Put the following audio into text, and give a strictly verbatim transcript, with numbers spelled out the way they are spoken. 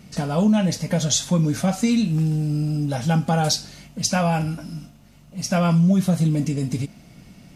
cada una. En este caso fue muy fácil, las lámparas estaban, estaban muy fácilmente identificadas.